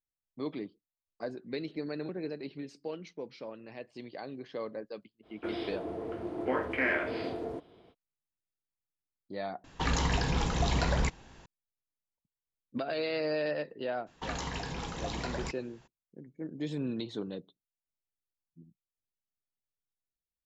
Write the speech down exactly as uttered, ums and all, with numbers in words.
Wirklich. Also, wenn ich meine Mutter gesagt hätte, ich will SpongeBob schauen, dann hätte sie mich angeschaut, als ob ich nicht ihr Kind wäre. Forecast. Ja. Weil, äh, ja, ja. Ja, die sind ein bisschen, die sind nicht so nett.